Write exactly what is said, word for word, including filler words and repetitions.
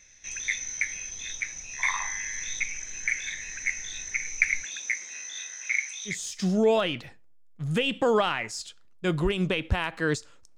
Destroyed, vaporized the Green Bay Packers